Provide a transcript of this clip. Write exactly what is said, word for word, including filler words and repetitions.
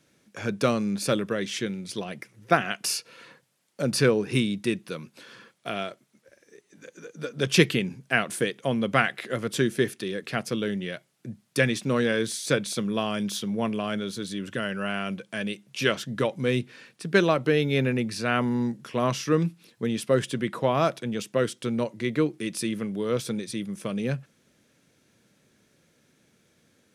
had done celebrations like that until he did them. Uh, the, the chicken outfit on the back of a two fifty at Catalunya. Denis Noyes said some lines, some one-liners as he was going around, and it just got me. It's a bit like being in an exam classroom when you're supposed to be quiet and you're supposed to not giggle. It's even worse and it's even funnier.